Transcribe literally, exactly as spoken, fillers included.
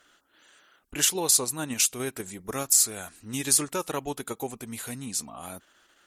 Пришло осознание, что эта вибрация не результат работы какого-то механизма, а